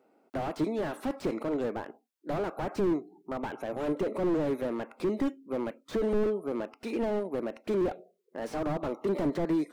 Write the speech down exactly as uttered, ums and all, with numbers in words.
Đó chính là phát triển con người bạn. Đó là quá trình mà bạn phải hoàn thiện con người về mặt kiến thức, về mặt chuyên môn, về mặt kỹ năng, về mặt kinh nghiệm. À, sau đó bằng tinh thần cho đi,